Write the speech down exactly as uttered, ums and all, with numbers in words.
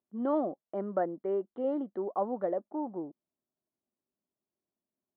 No ಎಂಬಂತೆ ಕೇಳಿತು ಅವುಗಳ ಕೂಗು.